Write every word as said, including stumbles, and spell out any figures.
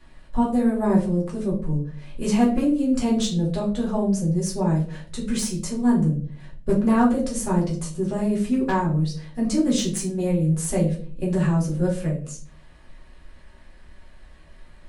Upon their arrival at Liverpool, it had been the intention of Doctor Holmes and his wife to proceed to London, but now they decided to delay a few hours until they should see Marian safe in the house of her friends.